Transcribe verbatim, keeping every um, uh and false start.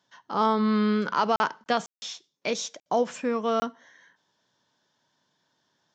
Ähm, aber dass ich echt aufhöre